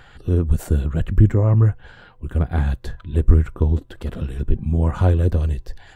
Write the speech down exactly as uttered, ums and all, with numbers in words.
Uh, with the Retributor armor, we're going to add Liberator Gold to get a little bit more highlight on it.